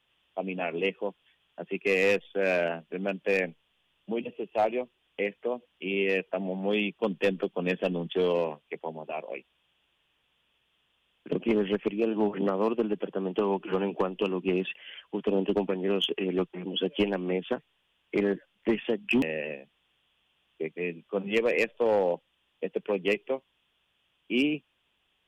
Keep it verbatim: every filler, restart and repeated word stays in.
caminar lejos. Así que es uh, realmente muy necesario esto y estamos muy contentos con ese anuncio que podemos dar hoy. Lo que refería el gobernador del departamento de Boquerón en cuanto a lo que es justamente, compañeros, eh, lo que vemos aquí en la mesa, el desayuno eh, que, que conlleva esto, este proyecto, y